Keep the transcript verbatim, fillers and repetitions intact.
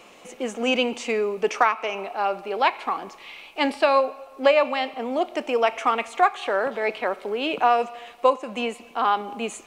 is leading to the trapping of the electrons. And so Leah went and looked at the electronic structure very carefully of both of these, um, these